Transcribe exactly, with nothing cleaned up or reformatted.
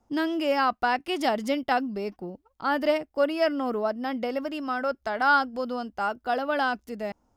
ನಂಗೆ ಆ ಪ್ಯಾಕೇಜ್ ಅರ್ಜೆಂಟಾಗ್ ಬೇಕು, ಆದ್ರೆ ಕೊರಿಯರ್‌ನೋರು ಅದ್ನ ಡೆಲಿವರಿ ಮಾಡೋದ್ ತಡ ಆಗ್ಬೋದು ಅಂತ ಕಳವಳ ಆಗ್ತಿದೆ.